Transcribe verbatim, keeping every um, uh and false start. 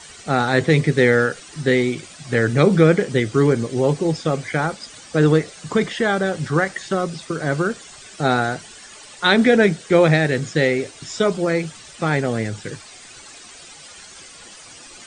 Uh, I think they're they they're no good. They ruin local sub shops. By the way, quick shout out, Drek Subs Forever. Uh, I'm gonna go ahead and say Subway. Final answer.